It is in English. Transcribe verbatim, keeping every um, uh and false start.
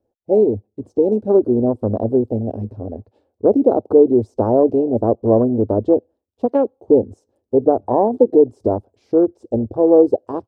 Hey, it's Danny Pellegrino from Everything Iconic. Ready to upgrade your style game without blowing your budget? Check out Quince. They've got all the good stuff, shirts and polos,